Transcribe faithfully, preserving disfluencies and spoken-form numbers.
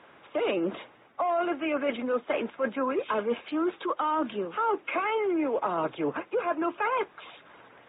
Saint? All of the original saints were Jewish? I refuse to argue. How can you argue? You have no facts.